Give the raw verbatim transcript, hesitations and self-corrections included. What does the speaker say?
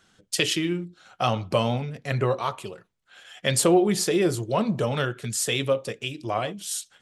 tissue, um, bone, and or ocular. And so what we say is one donor can save up to eight lives